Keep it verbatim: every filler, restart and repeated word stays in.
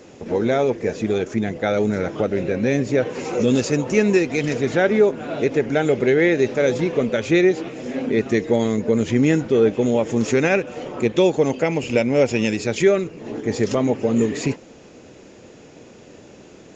poblados, que así lo definan cada una de las cuatro intendencias, donde se entiende que es necesario, este plan lo prevé, de estar allí con talleres, este, con conocimiento de cómo va a funcionar, que todos conozcamos la nueva señalización, que sepamos cuando existe